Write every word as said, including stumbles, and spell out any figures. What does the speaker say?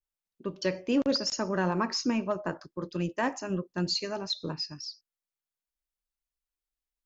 L'objectiu és assegurar la màxima igualtat d'oportunitats en l'obtenció de les places.